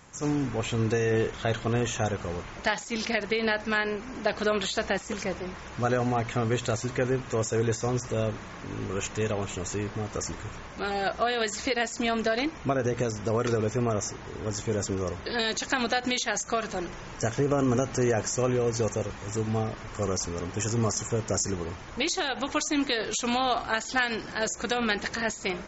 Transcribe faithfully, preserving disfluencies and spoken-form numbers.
باشنده خیرخانه شهر کابل. تحصیل کردین؟ حتما در کدام رشته تحصیل کردین؟ بله ما کم بیش تحصیل کردیم تا سوی لیسانس در رشته روانشناسی ما تحصیل کردیم. آیا وظیفه رسمی هم دارین؟ بله دیگه از دوائر دولتی ما وظیفه رسمی دارم. چقدر مدت میشه از کارتون؟ تقریبا مدت یک سال یا زیادتر از ما کار رسمی دارم. پیش از مصرف تحصیل بودم. میشه بپرسیم که شما اصلا از کدام منطقه هستین؟